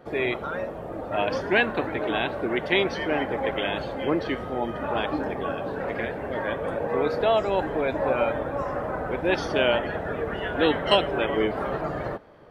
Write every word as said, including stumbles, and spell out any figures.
The uh, strength of the glass, the retained strength of the glass, once you've formed cracks in the glass. Okay. Okay. So we'll start off with uh, with this uh, little puck that we've